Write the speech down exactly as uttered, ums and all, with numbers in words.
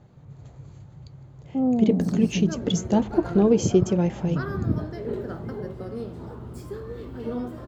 Переподключите приставку к новой сети Wi-Fi.